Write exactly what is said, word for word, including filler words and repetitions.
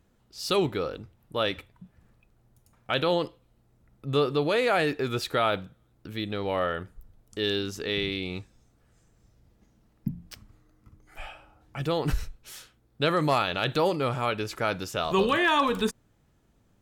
so good. Like, I don't... The, the way I describe V Noir is a... I don't... Never mind. I don't know how I describe this album. The way I would describe...